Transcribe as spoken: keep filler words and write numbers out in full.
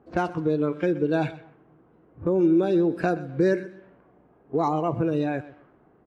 تقبل القبلة ثم يكبر، وعرفنا يا